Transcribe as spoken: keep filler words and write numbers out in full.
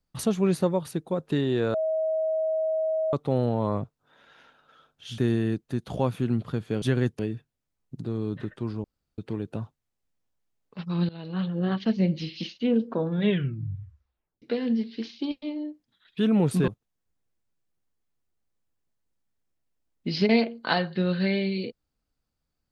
Ça, je voulais savoir, c'est quoi tes, euh, ton, euh, tes, tes trois films préférés, je dirais, de, de toujours, de tous les temps. Oh là là là là, ça c'est difficile quand même. Hyper difficile. Film ou Bon, série? j'ai adoré.